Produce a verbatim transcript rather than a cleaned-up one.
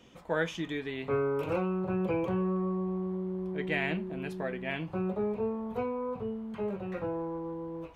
Of course, you do the again, and this part again.